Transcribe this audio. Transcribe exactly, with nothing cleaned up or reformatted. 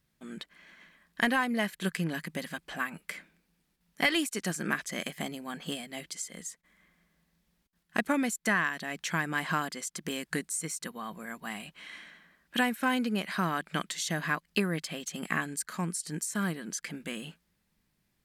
and I'm left looking like a bit of a plank. At least it doesn't matter if anyone here notices. I promised Dad I'd try my hardest to be a good sister while we're away, but I'm finding it hard not to show how irritating Anne's constant silence can be.